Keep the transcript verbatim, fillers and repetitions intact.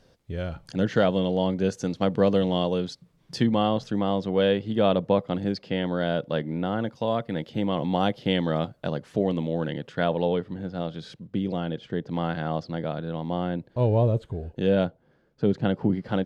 Yeah. And they're traveling a long distance. My brother-in-law lives two miles, three miles away. He got a buck on his camera at like nine o'clock, and it came out on my camera at like four in the morning. It traveled all the way from his house, just beelined it straight to my house, and I got it on mine. Oh, wow, that's cool. Yeah. So it was kind of cool. He kind of